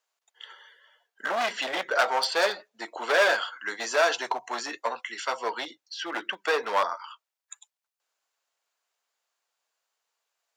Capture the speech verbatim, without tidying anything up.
Louis-Philippe avançait, découvert, le visage décomposé entre les favoris sous le toupet noir.